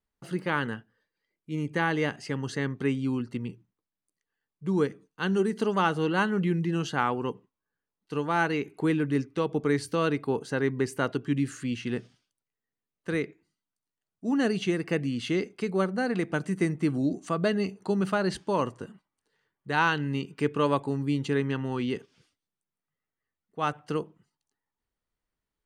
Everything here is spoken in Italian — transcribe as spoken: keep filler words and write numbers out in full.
africana. In Italia siamo sempre gli ultimi. due. Hanno ritrovato l'ano di un dinosauro. Trovare quello del topo preistorico sarebbe stato più difficile. tre. Una ricerca dice che guardare le partite in tivù fa bene come fare sport. Da anni che provo a convincere mia moglie. quattro.